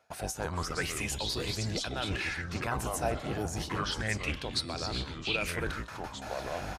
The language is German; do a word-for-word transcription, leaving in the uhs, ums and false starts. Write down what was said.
festhalten muss, aber ich sehe es auch so, ey, wenn die anderen die ganze Zeit ihre, sich ihre schnellen TikToks ballern oder vor der